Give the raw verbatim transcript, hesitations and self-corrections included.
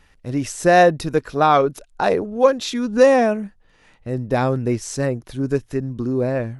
And he said to the clouds, I want you there. And down they sank through the thin blue air.